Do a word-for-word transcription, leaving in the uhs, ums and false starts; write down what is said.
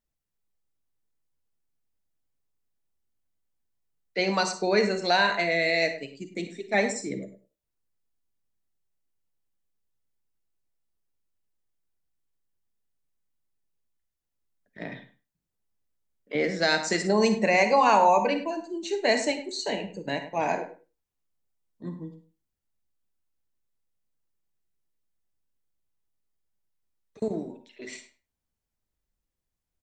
Tem umas coisas lá, é, tem que, tem que ficar em cima. É, exato. Vocês não entregam a obra enquanto não tiver cem por cento, né? Claro. Uhum. Putz.